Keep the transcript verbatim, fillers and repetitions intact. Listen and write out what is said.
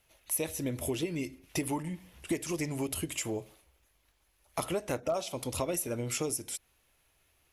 Certes, c'est le même projet, mais t'évolues. En tout cas, il y a toujours des nouveaux trucs, tu vois. Alors que là, ta tâche, enfin ton travail, c'est la même chose. C'est tout.